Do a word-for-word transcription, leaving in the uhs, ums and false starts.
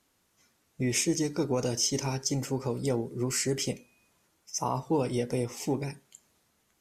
与世界各国的其他进出口业务如食品、杂货也被覆盖。